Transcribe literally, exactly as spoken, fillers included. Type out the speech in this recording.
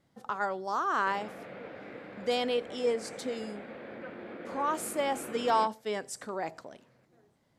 our life than it is to process the offense correctly.